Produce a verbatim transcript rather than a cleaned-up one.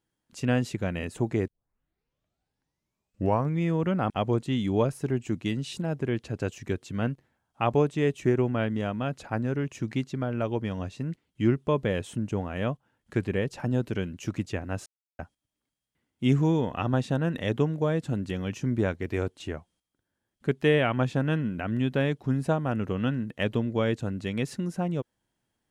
지난 시간에 소개했 왕위올은 아버지 요아스를 죽인 신하들을 찾아 죽였지만 아버지의 죄로 말미암아 자녀를 죽이지 말라고 명하신 율법에 순종하여 그들의 자녀들은 죽이지 않았습니다. 이후 아마샤는 에돔과의 전쟁을 준비하게 되었지요. 그때 아마샤는 남유다의 군사만으로는 에돔과의 전쟁에 승산이 없